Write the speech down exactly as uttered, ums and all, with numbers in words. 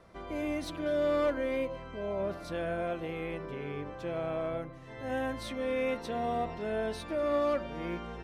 His glory was telling deep down, and sweet up the story